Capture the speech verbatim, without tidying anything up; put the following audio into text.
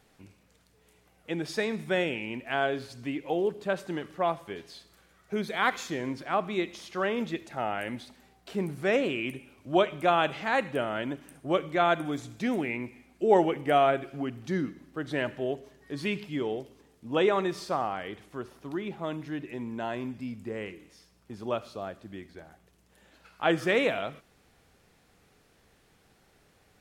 In the same vein as the Old Testament prophets, whose actions, albeit strange at times, conveyed what God had done, what God was doing, or what God would do. For example, Ezekiel lay on his side for three hundred ninety days, his left side to be exact. Isaiah